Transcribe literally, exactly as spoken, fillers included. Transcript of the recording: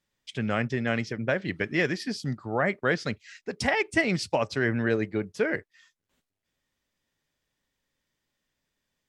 a nineteen ninety-seven pay-per-view. But yeah, this is some great wrestling. The tag team spots are even really good too.